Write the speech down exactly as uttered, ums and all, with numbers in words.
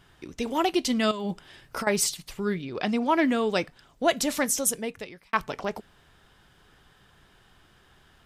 They want to get to know Christ through you. And they want to know, like, what difference does it make that you're Catholic? Like,